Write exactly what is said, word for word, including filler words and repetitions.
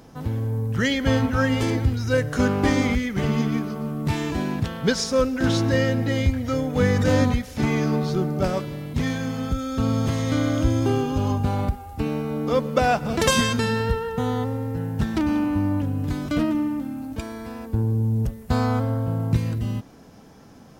Dreaming dreams that could be real, misunderstanding the way that he feels about you, about you.